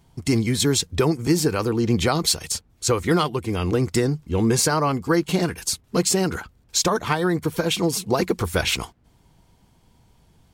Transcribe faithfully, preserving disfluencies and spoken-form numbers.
LinkedIn users don't visit other leading job sites. So if you're not looking on LinkedIn, you'll miss out on great candidates like Sandra. Start hiring professionals like a professional.